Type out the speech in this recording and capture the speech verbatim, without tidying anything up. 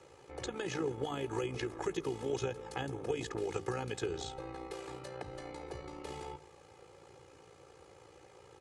to measure a wide range of critical water and wastewater parameters.